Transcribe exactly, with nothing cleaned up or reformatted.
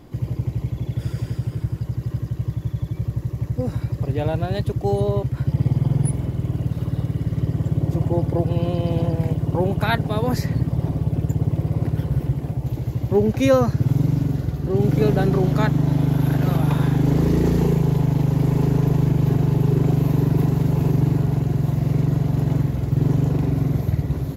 Uh, perjalanannya cukup cukup rung, rungkat Pak Bos, rungkil rungkil dan rungkat.